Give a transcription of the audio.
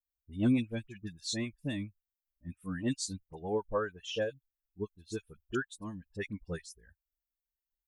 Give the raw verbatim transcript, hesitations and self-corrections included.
The young inventor did the same thing, and for an instant the lower part of the shed looked as if a dirt storm had taken place there.